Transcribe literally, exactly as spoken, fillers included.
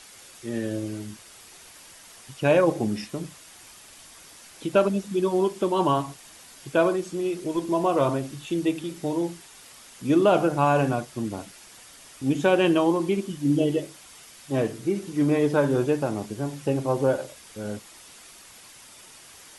Ee, hikaye okumuştum. Kitabın ismini unuttum ama kitabın ismini unutmama rağmen içindeki konu yıllardır halen aklımda. Müsaadenle onu bir iki cümleyle, evet, bir iki cümleyle sadece özet anlatacağım. Seni fazla e,